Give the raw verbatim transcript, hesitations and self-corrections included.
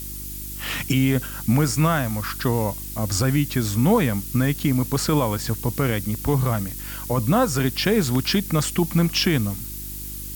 І ми знаємо, що в завіті з Ноєм, на який ми посилалися в попередній програмі, одна з речей звучить наступним чином.